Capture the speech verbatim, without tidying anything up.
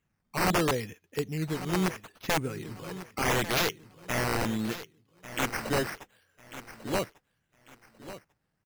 Underrated. It needs at least two billion plays. I agree. And it's just, look, look.